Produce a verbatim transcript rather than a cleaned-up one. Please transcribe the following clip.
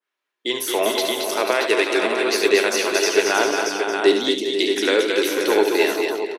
INFONT travaille avec de nombreuses fédérations nationales, des ligues et clubs de foot européens.